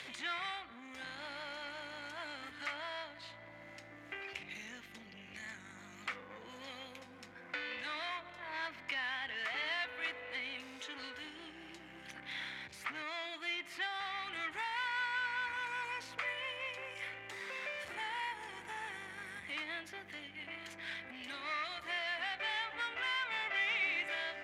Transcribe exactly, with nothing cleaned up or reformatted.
Don't rush, careful now. No, I've got everything to lose. Slowly, don't rush me further into this. No, there